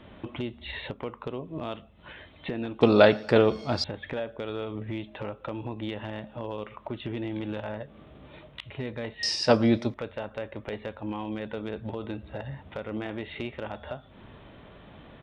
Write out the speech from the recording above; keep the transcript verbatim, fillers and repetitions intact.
Please support करो और channel को लाइक करो और सब्सक्राइब कर दो। व्यूज थोड़ा कम हो गया है और कुछ भी नहीं मिल रहा है, इसलिए गाइस सब यूट्यूब पर चाहता है कि पैसा कमाओ। मैं तो बहुत दिन से है, पर मैं अभी सीख रहा था।